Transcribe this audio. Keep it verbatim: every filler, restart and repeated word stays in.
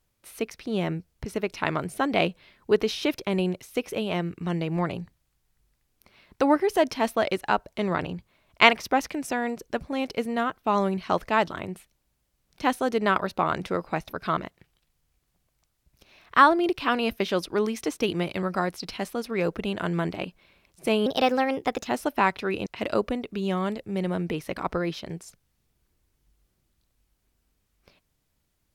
six p.m. Pacific time on Sunday, with the shift ending six a.m. Monday morning. The worker said Tesla is up and running and expressed concerns the plant is not following health guidelines. Tesla did not respond to a request for comment. Alameda County officials released a statement in regards to Tesla's reopening on Monday, saying it had learned that the Tesla factory had opened beyond minimum basic operations.